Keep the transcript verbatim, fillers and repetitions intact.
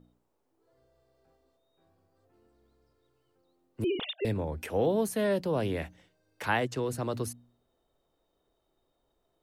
でも強制とはいえ会長様と